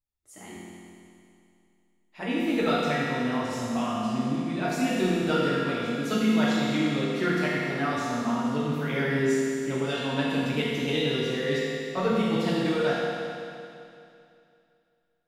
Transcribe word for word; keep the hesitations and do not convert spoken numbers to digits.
Same. How do you think about technical analysis on bonds? I mean, we, we, I've seen it do, done different ways. I mean, some people actually do like pure technical analysis on bonds, looking for areas, you know, where there's momentum to get to get into those areas. Other people tend to do it